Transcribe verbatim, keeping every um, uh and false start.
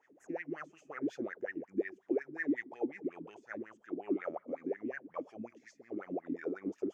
Sí hay más usuarios en la calle. Después del COVID, los dos años que hubo la pandemia, bajó muchísimo la movilidad de nuestros